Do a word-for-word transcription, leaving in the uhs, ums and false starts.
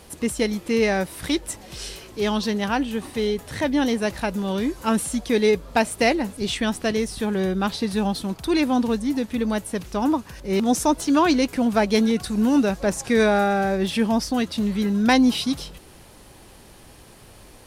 Spécialité euh, frites. Et en général, je fais très bien les acras de morue ainsi que les pastels. Et je suis installée sur le marché du Rançon tous les vendredis depuis le mois de septembre. Et mon sentiment, il est qu'on va gagner tout le monde parce que euh, Jurançon est une ville magnifique.